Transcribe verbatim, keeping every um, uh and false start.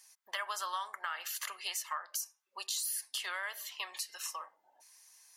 There was a long knife through his heart, which skewered him to the floor.